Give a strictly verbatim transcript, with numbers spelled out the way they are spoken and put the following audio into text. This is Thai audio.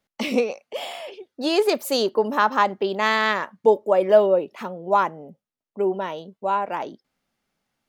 ยี่สิบสี่กุมภาพันธ์ปีหน้าบุกไว้เลยทั้งวันรู้ไหมว่าอะไร